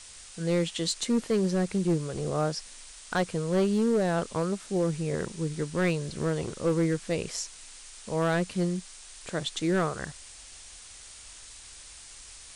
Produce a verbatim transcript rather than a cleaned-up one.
And there's just two things I can do, Moneylaws. I can lay you out on the floor here with your brains running over your face, or I can trust to your honor.